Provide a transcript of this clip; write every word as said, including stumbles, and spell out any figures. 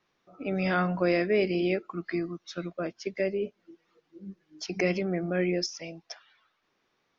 Imihango yabereye ku rwibutso rwa Kigali Kigali Memorial Centre